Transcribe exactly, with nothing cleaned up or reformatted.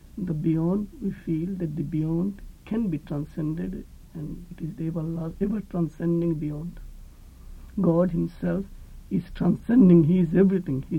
The beyond, we feel that the beyond can be transcended, and it is the ever, ever transcending beyond. God himself is transcending, he is everything. He